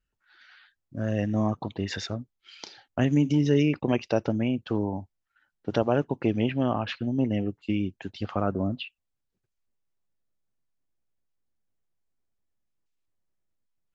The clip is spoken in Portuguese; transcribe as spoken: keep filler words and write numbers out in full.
é, não aconteça, sabe? Mas me diz aí como é que tá também, tu, tu trabalha com o quê mesmo? Eu acho que eu não me lembro que tu tinha falado antes.